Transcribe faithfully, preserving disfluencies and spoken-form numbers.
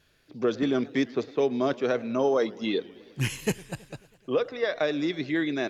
Brazilian pizza so much you have no idea. Luckily, I live here in a